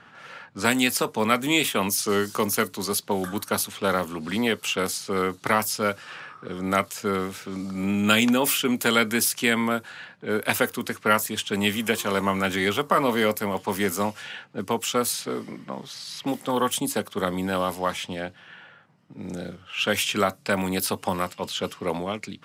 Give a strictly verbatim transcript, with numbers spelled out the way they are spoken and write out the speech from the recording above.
za nieco ponad miesiąc koncertu zespołu Budka Suflera w Lublinie przez pracę nad najnowszym teledyskiem. Efektu tych prac jeszcze nie widać, ale mam nadzieję, że panowie o tym opowiedzą poprzez no, smutną rocznicę, która minęła właśnie sześć lat temu, nieco ponad, odszedł Romuald Lip.